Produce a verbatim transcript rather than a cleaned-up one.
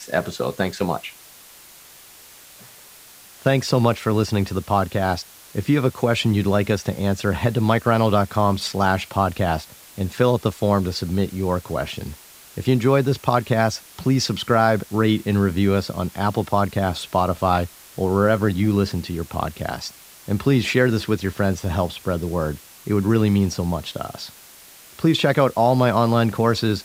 episode. Thanks so much. Thanks so much for listening to the podcast. If you have a question you'd like us to answer, head to mikereinold.com slash podcast and fill out the form to submit your question. If you enjoyed this podcast, please subscribe, rate, and review us on Apple Podcasts, Spotify, or wherever you listen to your podcast. And please share this with your friends to help spread the word. It would really mean so much to us. Please check out all my online courses,